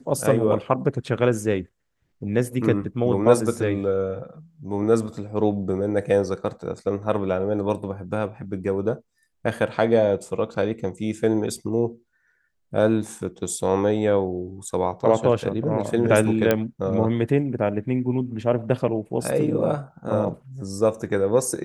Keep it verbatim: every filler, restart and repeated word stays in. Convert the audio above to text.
اصلا هو ايوه. الحرب كانت شغاله ازاي؟ الناس دي كانت مم. بتموت بعض بمناسبة ازاي؟ ال بمناسبة الحروب، بما انك يعني ذكرت افلام الحرب العالمية اللي برضه بحبها، بحب الجو ده. اخر حاجة اتفرجت عليه كان في فيلم اسمه ألف وتسعمية وسبعتاشر سبعتاشر، تقريبا، اه الفيلم بتاع اسمه كده اه. المهمتين بتاع الاتنين جنود مش عارف دخلوا في وسط ال... ايوه اه اه بالظبط كده. بص،